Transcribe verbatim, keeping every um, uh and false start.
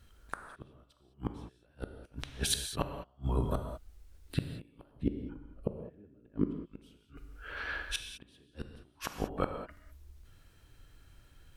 Hester mod mig. De var hjemme, og alle var nærmest en søn, som de selv havde to små børn.